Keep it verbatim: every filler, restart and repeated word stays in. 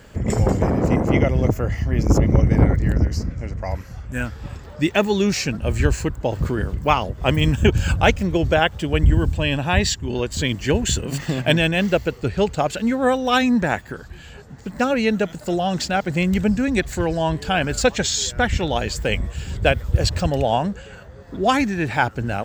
Be motivated. If you, if you got to look for reasons to be motivated out here, there's there's a problem. Yeah. The evolution of your football career. Wow. I mean, I can go back to when you were playing high school at Saint Joseph and then end up at the Hilltops, and you were a linebacker. But now you end up with the long snapping thing, and you've been doing it for a long time. It's such a specialized thing that has come along. Why did it happen that